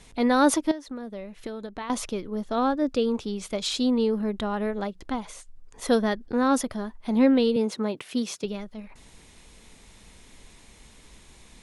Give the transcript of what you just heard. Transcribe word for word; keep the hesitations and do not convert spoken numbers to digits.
and Nausicaa's mother filled a basket with all the dainties that she knew her daughter liked best, so that Nausicaa and her maidens might feast together.